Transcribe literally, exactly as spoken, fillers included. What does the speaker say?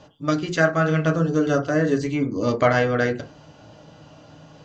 बाकी चार पाँच घंटा तो निकल जाता है, जैसे कि अ, पढ़ाई वढ़ाई का।